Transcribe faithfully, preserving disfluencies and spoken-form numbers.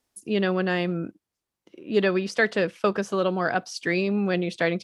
you know, when I'm, you know, when you start to focus a little more upstream, when you're starting